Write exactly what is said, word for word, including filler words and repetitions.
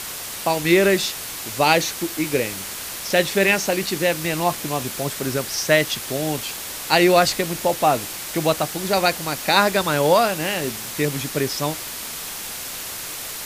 Palmeiras, Vasco e Grêmio. Se a diferença ali tiver menor que nove pontos, por exemplo, sete pontos, aí eu acho que é muito palpável. Porque o Botafogo já vai com uma carga maior, né, em termos de pressão.